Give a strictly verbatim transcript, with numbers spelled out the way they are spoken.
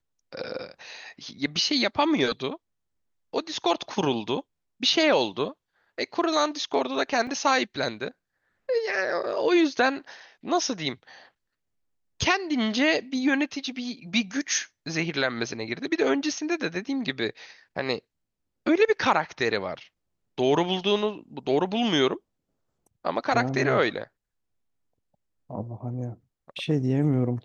Ee, Bir şey yapamıyordu. O Discord kuruldu. Bir şey oldu. E, kurulan Discord'u da kendi sahiplendi. E, yani o yüzden nasıl diyeyim? Kendince bir yönetici bir, bir güç zehirlenmesine girdi. Bir de öncesinde de dediğim gibi hani öyle bir karakteri var. Doğru bulduğunu doğru bulmuyorum ama karakteri Yani öyle. abi hani bir şey diyemiyorum.